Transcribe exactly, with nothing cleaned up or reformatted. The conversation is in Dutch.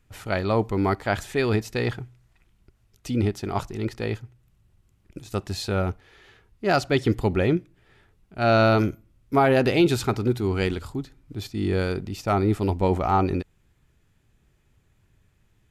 vrij lopen, maar krijgt veel hits tegen. tien hits in acht innings tegen. Dus dat is, uh, ja, is een beetje een probleem. Um, maar ja, de Angels gaan tot nu toe redelijk goed. Dus die, uh, die staan in ieder geval nog bovenaan in de